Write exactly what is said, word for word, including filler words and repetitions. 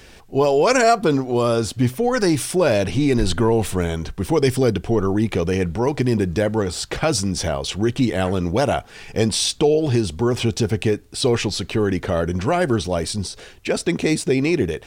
Well, what happened was before they fled, he and his girlfriend, before they fled to Puerto Rico, they had broken into Deborah's cousin's house, Ricky Allen Weta, and stole his birth certificate, social security card, and driver's license just in case they needed it.